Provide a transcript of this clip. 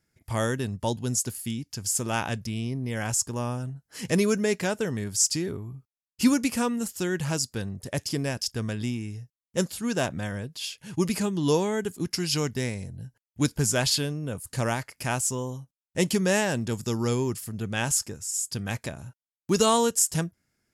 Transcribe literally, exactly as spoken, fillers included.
part in Baldwin's defeat of Salah ad-Din near Ascalon, and he would make other moves too. He would become the third husband to Etiennette de Mailly, and through that marriage would become Lord of Outre-Jourdain, with possession of Karak Castle and command over the road from Damascus to Mecca, with all its temples